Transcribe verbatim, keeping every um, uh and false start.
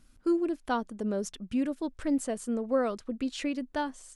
Who would have thought that the most beautiful princess in the world would be treated thus?